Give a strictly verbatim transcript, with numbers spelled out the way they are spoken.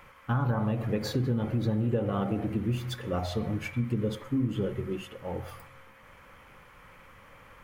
Adamek wechselte nach dieser Niederlage die Gewichtsklasse und stieg in das Cruisergewicht auf.